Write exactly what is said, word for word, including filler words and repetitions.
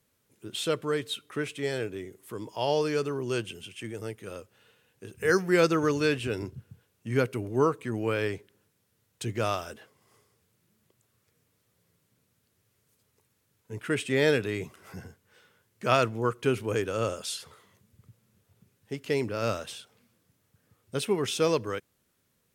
that separates Christianity from all the other religions that you can think of is every other religion, you have to work your way to God. In Christianity, God worked his way to us. He came to us. That's what we're celebrating.